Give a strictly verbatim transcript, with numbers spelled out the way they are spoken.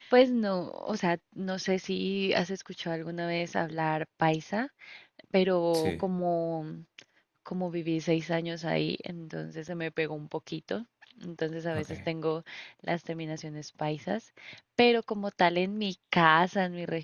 Pues no, o sea, no sé si has escuchado alguna vez hablar paisa, pero Sí. como, como viví seis años ahí, entonces se me pegó un poquito. Entonces a Ok. veces tengo las terminaciones paisas, pero como tal en mi casa, en mi